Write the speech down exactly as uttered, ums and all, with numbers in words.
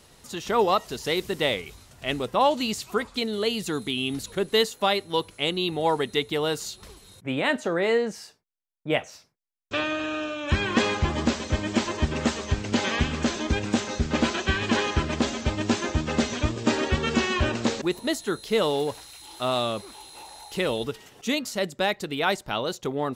to show up to save the day. And with all these freaking laser beams, could this fight look any more ridiculous? The answer is yes. With Mister Kill, uh, killed, Jinx heads back to the Ice Palace to warn